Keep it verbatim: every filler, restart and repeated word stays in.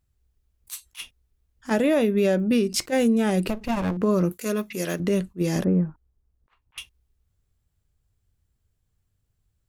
ariyo e wi abich ka inyaye ka piero aboro kelo piero adek wi ariyo